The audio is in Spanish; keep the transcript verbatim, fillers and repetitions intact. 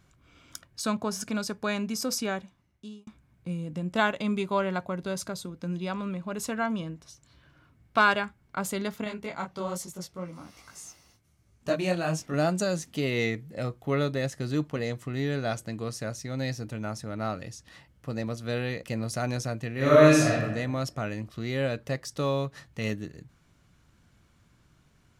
Son cosas que no se pueden disociar y eh, de entrar en vigor el Acuerdo de Escazú tendríamos mejores herramientas para hacerle frente a todas estas problemáticas. También las esperanzas que el Acuerdo de Escazú puede influir en las negociaciones internacionales. Podemos ver que en los años anteriores hay problemas para incluir el texto de